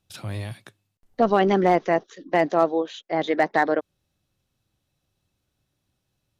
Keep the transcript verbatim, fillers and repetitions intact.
hallják. Tavaly nem lehetett bent alvós Erzsébet táborok.